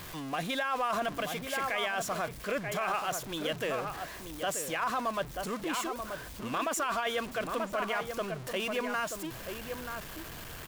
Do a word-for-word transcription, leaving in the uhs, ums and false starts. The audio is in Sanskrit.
महिलावाहनप्रशिक्षकया सह क्रुद्धः अस्मि यत् तस्याः मम त्रुटिषु मम साहाय्यं कर्तुं पर्याप्तं धैर्यं नास्ति।